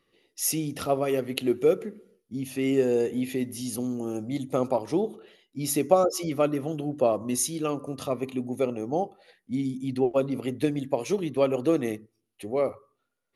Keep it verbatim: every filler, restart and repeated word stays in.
S'il travaille avec le peuple, il fait, heu, il fait disons, heu, mille pains par jour, il sait pas s'il va les vendre ou pas. Mais s'il a un contrat avec le gouvernement, il il doit livrer deux mille par jour, il doit leur donner, tu vois?